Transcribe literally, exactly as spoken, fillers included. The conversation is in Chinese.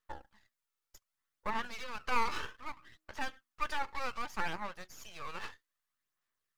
我还没有到，我才不知道过了多少，然后我就汽油了。